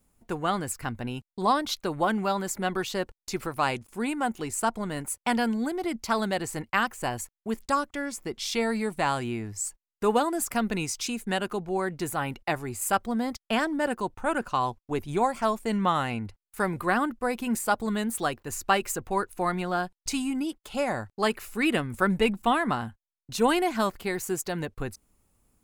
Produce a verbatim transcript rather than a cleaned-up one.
The Wellness Company launched the One Wellness membership to provide free monthly supplements and unlimited telemedicine access with doctors that share your values. The Wellness Company's Chief Medical Board designed every supplement and medical protocol with your health in mind. From groundbreaking supplements like the Spike Support Formula to unique care like Freedom from Big Pharma. Join a healthcare system that puts